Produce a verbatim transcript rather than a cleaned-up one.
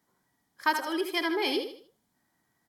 Gaat Olivia dan mee?